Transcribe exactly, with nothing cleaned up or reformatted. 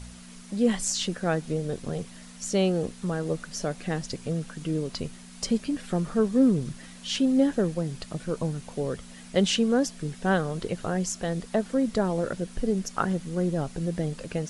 "Yes," she cried vehemently, seeing my look of sarcastic incredulity. "Taken from her room. She never went of her own accord, and she must be found if I spend every dollar of the pittance I have laid up in the bank against her.